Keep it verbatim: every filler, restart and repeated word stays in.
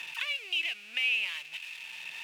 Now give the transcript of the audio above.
I need a man.